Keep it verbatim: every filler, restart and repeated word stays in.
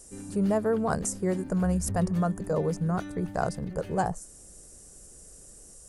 Did you never once hear that the money spent a month ago was not three thousand, but less?